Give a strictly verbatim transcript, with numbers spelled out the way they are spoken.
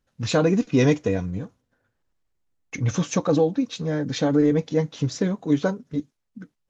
Dışarıda gidip yemek de yenmiyor. Çünkü nüfus çok az olduğu için yani dışarıda yemek yiyen kimse yok. O yüzden bir